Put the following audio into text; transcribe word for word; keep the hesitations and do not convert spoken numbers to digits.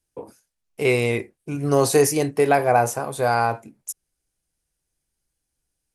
eh, no se siente la grasa, o sea,